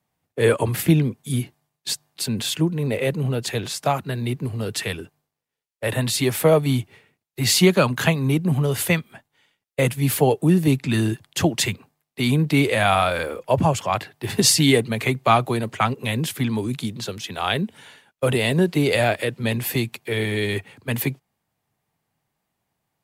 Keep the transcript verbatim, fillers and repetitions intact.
øh, om film i sådan slutningen af attenhundredetallet, starten af nittenhundredetallet. At han siger, før vi, det er cirka omkring nitten hundrede og fem, at vi får udviklet to ting. Det ene, det er øh, ophavsret. Det vil sige, at man kan ikke bare gå ind og planke en andens film og udgive den som sin egen. Og det andet, det er, at man fik, øh, man fik